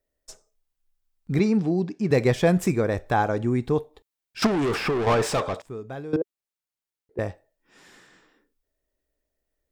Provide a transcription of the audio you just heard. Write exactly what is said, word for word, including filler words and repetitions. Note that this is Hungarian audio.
Greenwood idegesen cigarettára gyújtott, súlyos sóhaj szakadt föl belőle, de